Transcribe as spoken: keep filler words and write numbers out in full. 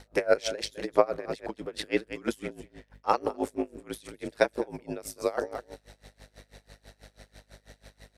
der schlecht für dich war, der nicht gut über dich redet, würdest du ihn anrufen, würdest du dich mit ihm treffen, um ihm das zu sagen?